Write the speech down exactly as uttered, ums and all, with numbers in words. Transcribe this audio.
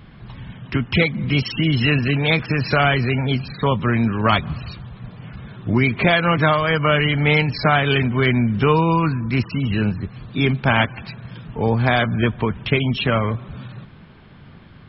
to take decisions in exercising its sovereign rights. We cannot, however, remain silent when those decisions impact or have the potential